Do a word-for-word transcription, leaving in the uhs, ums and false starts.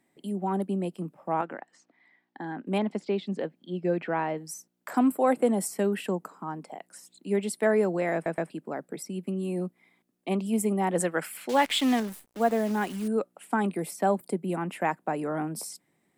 You want to be making progress. Um, manifestations of ego drives come forth in a social context. You're just very aware of how people are perceiving you and using that as a reflection of whether or not you find yourself to be on track by your own standards.